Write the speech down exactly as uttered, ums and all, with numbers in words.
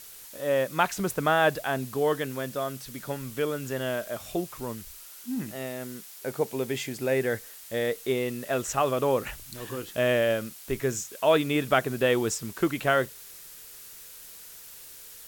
uh, Maximus the Mad and Gorgon went on to become villains in a, a Hulk run. Hmm. Um, a couple of issues later uh, in El Salvador. No good. Um, because all you needed back in the day was some kooky character.